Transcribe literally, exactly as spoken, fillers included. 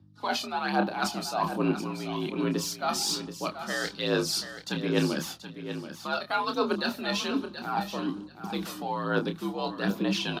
question that I had to ask myself when, when we when we discuss what prayer is to begin with. To begin with, so I kind of look up a definition uh, from I think for the Google definition